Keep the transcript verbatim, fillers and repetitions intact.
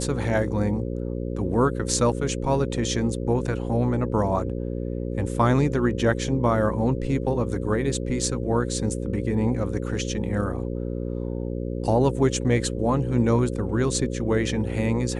arts of haggling, the work of selfish politicians both at home and abroad, and finally the rejection by our own people of the greatest piece of work since the beginning of the Christian era. All of which makes one who knows the real situation hang his